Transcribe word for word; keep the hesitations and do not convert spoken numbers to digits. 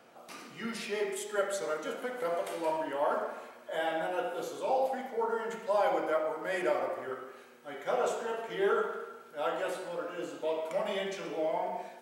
U-shaped strips that I just picked up at the lumber yard. And then this is all three-quarter inch plywood that we're made out of here. I cut a strip here, I guess what it is, about twenty inches long.